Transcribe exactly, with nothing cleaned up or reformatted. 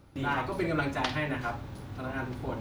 ดีก็เป็นกำลังใจให้นะครับพนักงานทุกคน